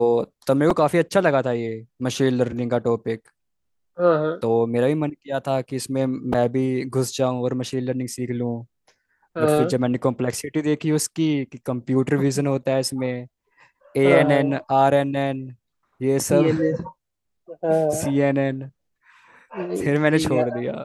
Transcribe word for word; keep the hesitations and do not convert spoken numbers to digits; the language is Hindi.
तब मेरे को काफ़ी अच्छा लगा था ये मशीन लर्निंग का टॉपिक। हाँ हाँ तो मेरा भी मन किया था कि इसमें मैं भी घुस जाऊं और मशीन लर्निंग सीख लूं। बट फिर हाँ जब मैंने कॉम्प्लेक्सिटी देखी उसकी कि कंप्यूटर विजन होता है इसमें, ए हाँ एन एन हाँ आर एन एन ये सी सब, एन एस हाँ सी एन एन, नहीं, फिर मैंने सही छोड़ है। दिया।